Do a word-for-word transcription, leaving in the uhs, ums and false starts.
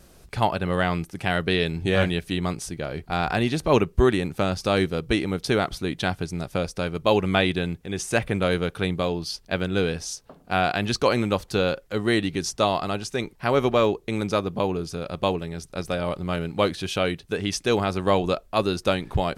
carted him around the Caribbean yeah. only a few months ago. Uh, and he just bowled a brilliant first over, beat him with two absolute jaffers in that first over, bowled a maiden in his second over, clean bowls Evan Lewis. Uh, and just got England off to a really good start. And I just think, however well England's other bowlers are, are bowling as, as they are at the moment, Woakes just showed that he still has a role that others don't quite